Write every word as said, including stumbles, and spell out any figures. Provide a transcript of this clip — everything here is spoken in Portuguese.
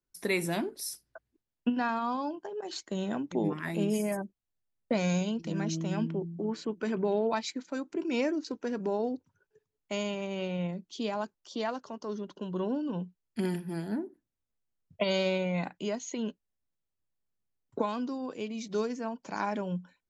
Três anos? Não, tem mais tempo. É, Mais. tem, tem mais tempo. O Hum, Super Bowl, acho que foi o primeiro Super Bowl é, que ela, que ela cantou junto com o Bruno. uhum. É, e assim, quando eles dois entraram